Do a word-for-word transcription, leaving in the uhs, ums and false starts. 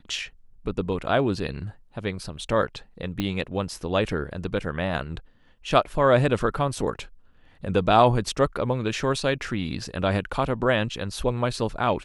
but the boat I was in, having some start, and being at once the lighter and the better manned, shot far ahead of her consort, and the bow had struck among the shoreside trees, and I had caught a branch and swung myself out